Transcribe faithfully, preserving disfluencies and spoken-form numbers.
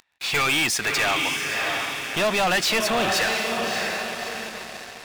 有意思的家伙，要不要来切磋一下？